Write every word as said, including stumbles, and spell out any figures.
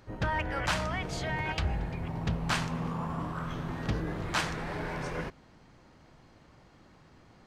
Like a bullet train.